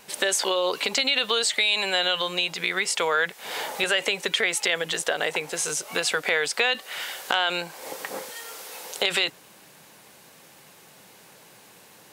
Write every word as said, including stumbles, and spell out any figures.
This will continue to blue screen and then it'll need to be restored because I think the trace damage is done. I think this is this repair is good. Um, if it